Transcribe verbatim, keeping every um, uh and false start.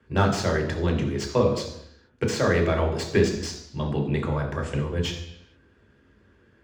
Not sorry to lend you his clothes, but sorry about all this business, mumbled Nikolai Parfenovitch.